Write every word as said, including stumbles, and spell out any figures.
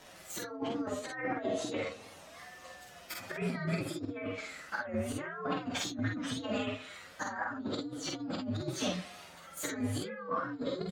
So we will start right here. First off is here, our zero and two come together uh, on the A string and the B string. So zero on the A